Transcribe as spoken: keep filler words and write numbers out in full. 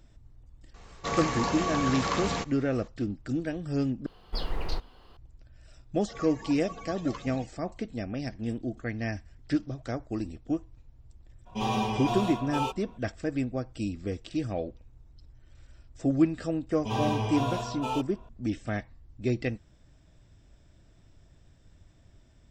Tân thủ tướng Anh Liz Truss đưa ra lập trường cứng rắn hơn. Moscow, Kiev cáo buộc nhau pháo kích nhà máy hạt nhân Ukraine trước báo cáo của Liên Hiệp Quốc. Thủ tướng Việt Nam tiếp đặc phái viên Hoa Kỳ về khí hậu. Phụ huynh không cho con tiêm vaccine Covid bị phạt, gây tranh